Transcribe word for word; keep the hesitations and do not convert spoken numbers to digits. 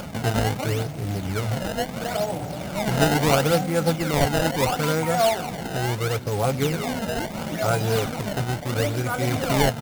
मैंने जो आग्रह किया था कि नॉर्मल तो अच्छा रहेगा, तो मेरा सौभाग्य है आज की लग्जरी की